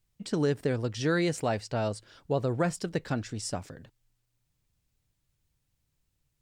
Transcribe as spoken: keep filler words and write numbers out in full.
to live their luxurious lifestyles while the rest of the country suffered.